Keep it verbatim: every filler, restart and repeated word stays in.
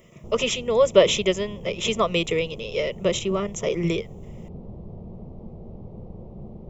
Okay, she knows, but she doesn't, like, she's not majoring in it yet, but she wants, like, lit.